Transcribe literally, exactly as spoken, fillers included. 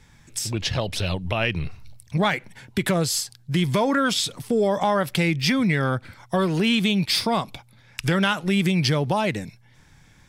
Which helps out Biden. Right, because the voters for R F K Junior are leaving Trump. They're not leaving Joe Biden.